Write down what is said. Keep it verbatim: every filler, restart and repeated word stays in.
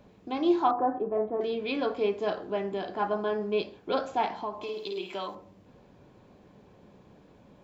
Many hawkers eventually relocated when the government made roadside hawking illegal.